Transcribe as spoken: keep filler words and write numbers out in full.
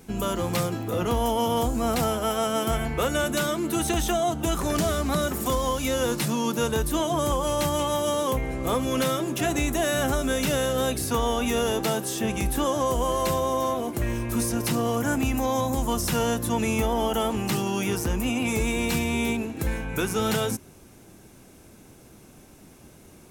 برا من برا من بلدم تو چشات بخونم حرفای تو دل تو، همونم که دیده همه عکسای بچگی تو. تو ستاره میماه واسه تو میارم روی زمین، بذار از